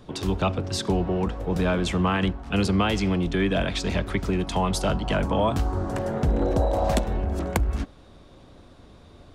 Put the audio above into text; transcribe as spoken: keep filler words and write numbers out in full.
To look up at the scoreboard, all the overs remaining. And it was amazing when you do that, actually, how quickly the time started to go by.